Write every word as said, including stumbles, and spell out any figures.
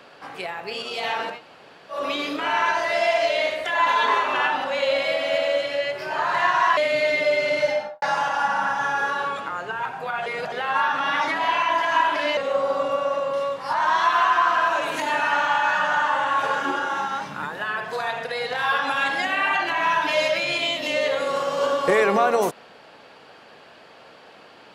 que había mi madre estaba muerta, a la cual la mañana me dio a avisar, a las cuatro de la mañana me vinieron. Hermanos.